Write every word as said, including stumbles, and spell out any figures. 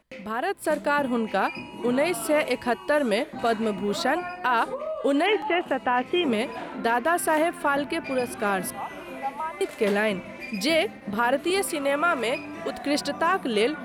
भारत सरकार हुनका उन्नैस सए इकहत्तर में पद्म भूषण आ उन्नैस सए सतासी में दादा साहेब फाल्के पुरस्कार सँ सम्मानित कयलनि, जे भारतीय सिनेमा में उत्कृष्टताक लेल